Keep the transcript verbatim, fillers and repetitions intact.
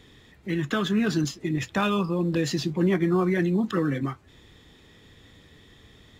en Estados Unidos, en, en estados donde se suponía que no había ningún problema.